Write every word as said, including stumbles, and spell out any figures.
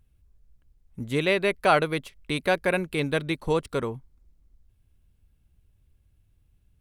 ਜ਼ਿਲ੍ਹੇ ਦੇ ਘੜ ਵਿੱਚ ਟੀਕਾਕਰਨ ਕੇਂਦਰ ਦੀ ਖੋਜ ਕਰੋ